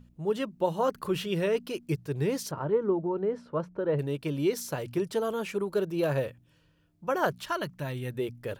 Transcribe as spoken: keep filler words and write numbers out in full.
मुझे बहुत खुशी है कि इतने सारे लोगों ने स्वस्थ रहने के लिए साइकिल चलाना शुरू कर दिया है। बड़ा अच्छा लगता है यह देख कर।